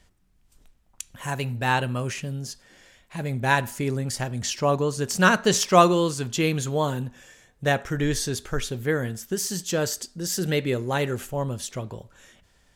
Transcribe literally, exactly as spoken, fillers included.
having bad emotions, having bad feelings, having struggles. It's not the struggles of James one that produces perseverance. This is just, this is maybe a lighter form of struggle.